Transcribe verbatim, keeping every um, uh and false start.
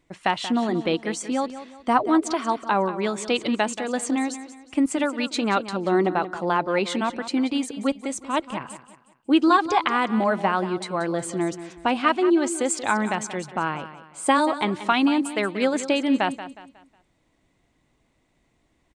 Professional in Bakersfield that wants to help our real estate investor listeners, consider reaching out to learn about collaboration opportunities with this podcast. We'd love to add more value to our listeners by having you assist our investors buy, sell, and finance their real estate investments.